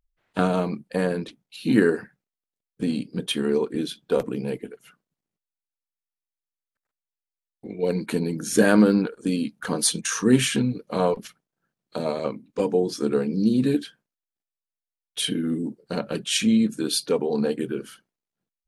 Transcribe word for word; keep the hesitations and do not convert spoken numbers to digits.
Um, and here, the material is doubly negative. One can examine the concentration of uh, bubbles that are needed to uh, achieve this double negative